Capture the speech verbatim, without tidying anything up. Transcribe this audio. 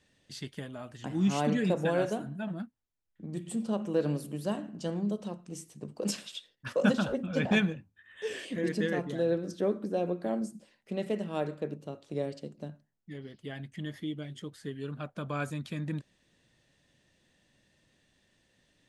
Şekerli altıcı. Ay Uyuşturuyor harika bu insan arada. aslında ama. Bütün tatlılarımız güzel. Canım da tatlı istedi bu kadar Öyle konuşurken. mi? Evet, Bütün evet, yani. tatlılarımız çok güzel. Bakar mısın? Künefe de harika bir tatlı gerçekten. Evet, yani künefeyi ben çok seviyorum. Hatta bazen kendim